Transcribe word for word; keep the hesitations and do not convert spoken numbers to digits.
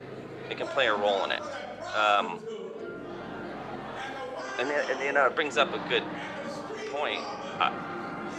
it can play a role in it. Um, and, and you know, it brings up a good point. I,